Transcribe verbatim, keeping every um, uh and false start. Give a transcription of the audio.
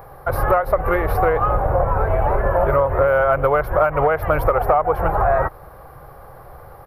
That's, that's some great straight, you know, uh, and the West and the Westminster establishment.